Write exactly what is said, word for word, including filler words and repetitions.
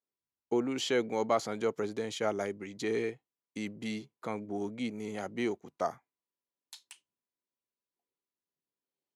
Olúṣẹ́gun Ọbásanjọ́ Presidential Library jẹ́ ibi kan gbòógì ní Abẹ́òkúta.